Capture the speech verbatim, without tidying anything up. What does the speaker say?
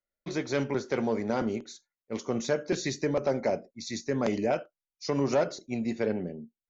En els exemples termodinàmics, els conceptes sistema tancat i sistema aïllat són usats indiferentment.